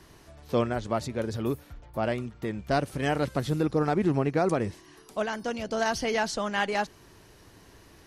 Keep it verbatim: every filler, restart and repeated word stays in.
zonas básicas de salud para intentar frenar la expansión del coronavirus. Mónica Álvarez. Hola Antonio, todas ellas son áreas